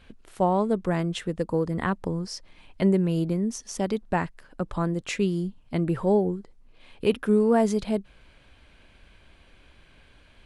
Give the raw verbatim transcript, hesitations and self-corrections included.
Fall the branch with the golden apples, and the maidens set it back upon the tree, and behold, it grew as it had